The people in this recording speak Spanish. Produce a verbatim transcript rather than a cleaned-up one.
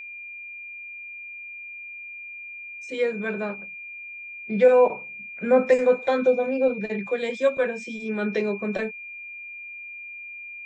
Sí, es verdad. Yo no tengo tantos amigos del colegio, pero sí mantengo contacto